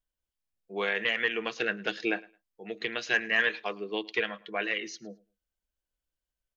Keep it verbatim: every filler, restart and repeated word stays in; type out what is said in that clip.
ونعمل له مثلا دخله، وممكن مثلا نعمل حظاظات كده مكتوب عليها اسمه.